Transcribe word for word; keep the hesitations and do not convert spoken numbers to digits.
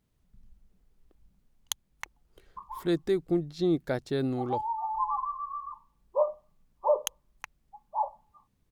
Flete kunci kacɛ nu lɔ.